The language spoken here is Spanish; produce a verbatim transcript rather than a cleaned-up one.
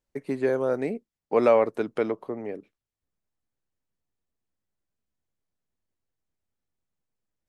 Mantequilla de maní o lavarte el pelo con miel.